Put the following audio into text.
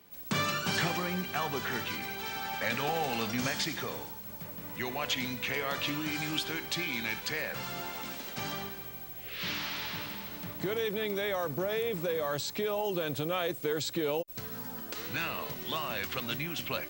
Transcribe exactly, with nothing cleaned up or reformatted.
Covering Albuquerque and all of New Mexico. You're watching K R Q E News thirteen at ten. Good evening. They are brave, they are skilled, and tonight their skill. Now, live from the Newsplex,